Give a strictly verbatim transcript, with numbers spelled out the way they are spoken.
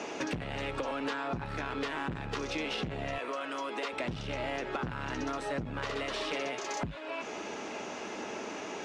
Con navaja me acuchillé, bono de calle pa' no ser mal leche.